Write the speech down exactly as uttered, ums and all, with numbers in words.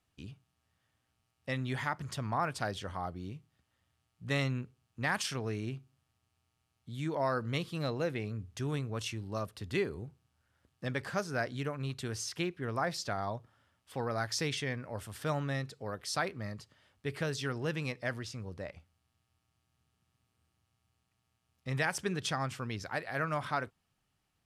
and you happen to monetize your hobby, then naturally you are making a living doing what you love to do. And because of that, you don't need to escape your lifestyle for relaxation or fulfillment or excitement because you're living it every single day. And that's been the challenge for me. Is I, I don't know how to